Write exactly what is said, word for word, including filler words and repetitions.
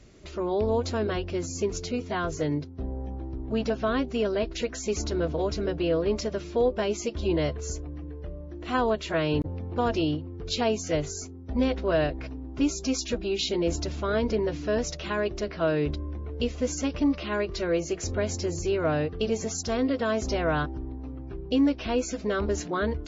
for all automakers since two thousand. We divide the electric system of automobile into the four basic units: powertrain, body, chassis, network. This distribution is defined in the first character code. If the second character is expressed as zero, it is a standardized error. In the case of numbers one,